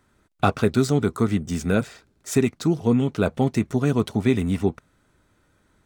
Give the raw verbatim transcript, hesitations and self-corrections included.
Après deux ans de covid dix-neuf, Selectour remonte la pente et pourrait retrouver les niveaux